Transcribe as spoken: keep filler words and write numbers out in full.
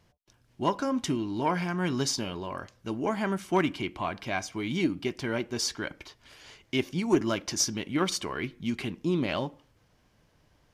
Welcome to Lorehammer Listener Lore, the Warhammer forty K podcast where you get to write the script. If you would like to submit your story, you can email